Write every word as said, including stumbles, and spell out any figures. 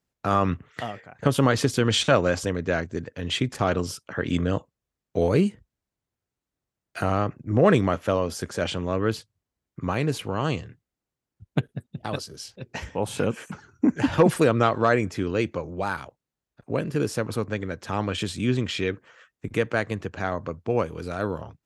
Um, oh, okay. It comes from my sister Michelle, last name redacted, and she titles her email "Oi." Uh, morning, my fellow Succession lovers, minus Ryan. Houses. Bullshit. Hopefully, I'm not writing too late, but wow. I went into this episode thinking that Tom was just using Shiv to get back into power, but boy, was I wrong.